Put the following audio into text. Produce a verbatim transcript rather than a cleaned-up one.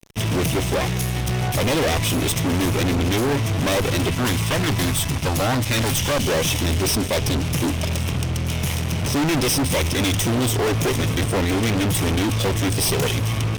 with your flat. Another option is to remove any manure, mud, and debris from your boots with a long-handled scrub brush and a disinfectant boot bath. Clean and disinfect any tools or equipment before moving them to a new poultry facility.